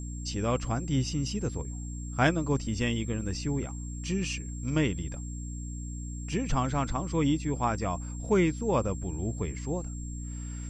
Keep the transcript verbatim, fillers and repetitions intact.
起到传递信息的作用，还能够体现一个人的修养、知识、魅力等。职场上常说一句话叫会做的不如会说的，